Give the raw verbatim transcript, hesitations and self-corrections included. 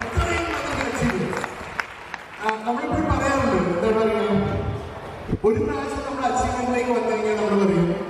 നമ്മളെപ്പോഴും പറയാറുണ്ട്, എന്താ പറയുക, ഒരു പ്രാവശ്യം നമ്മൾ അച്ചീവ്മെന്റിലേക്ക് വന്നു കഴിഞ്ഞാൽ നമ്മൾ പറയും